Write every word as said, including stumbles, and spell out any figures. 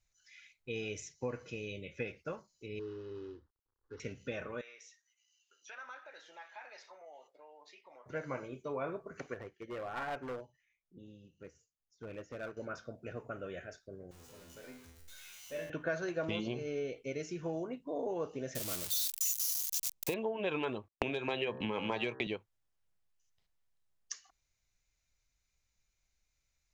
Es porque, en efecto, eh, pues el perro es... Suena mal, pero es una carga, es como otro, sí, como otro hermanito o algo, porque pues hay que llevarlo y pues suele ser algo más complejo cuando viajas con un, con un perrito. Pero en tu caso, digamos, sí. eh, ¿eres hijo único o tienes hermanos? Tengo un hermano, un hermano ma- mayor que yo.